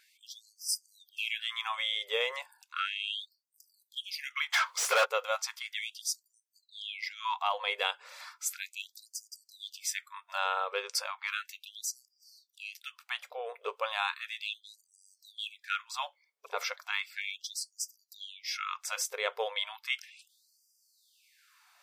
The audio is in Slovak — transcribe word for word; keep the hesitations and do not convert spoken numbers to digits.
Narodeninový deň aj strata dvadsaťdeväť sekúnd. João Almeida strata tridsaťdeväť sekúnd na vedúceho Geraint Thomas. Top päťku doplňa Eddie Caruso, avšak tá ich čas už cez tri a pol minúty.